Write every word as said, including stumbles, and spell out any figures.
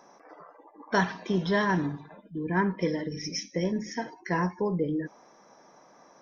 Partigiano, durante la Resistenza capo della